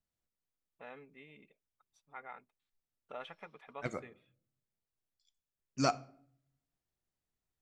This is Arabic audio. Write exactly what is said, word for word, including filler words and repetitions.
فاهم؟ دي أحسن حاجة عندي. ده شكلك بتحبها في الصيف. لا،